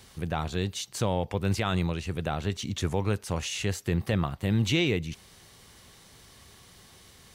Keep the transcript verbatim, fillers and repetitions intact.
wydarzyć, co potencjalnie może się wydarzyć i czy w ogóle coś się z tym tematem dzieje dziś.